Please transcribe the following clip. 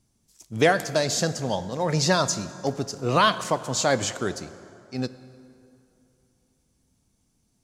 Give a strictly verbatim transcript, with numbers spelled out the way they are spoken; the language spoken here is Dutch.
werkt bij SentinelOne, een organisatie op het raakvlak van cybersecurity. In het